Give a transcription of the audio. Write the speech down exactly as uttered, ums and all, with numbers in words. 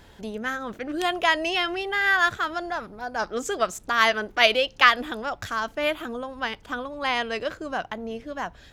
ดีมากเป็นเพื่อนกันนี่ไม่น่าละค่ะมันแบบมันแบบรู้สึกแบบสไตล์มันไปได้กันทั้งแบบคาเฟ่ทั้งโรงแรมทั้งโรงแรมเลยก็คือแบบอันนี้คือแบบ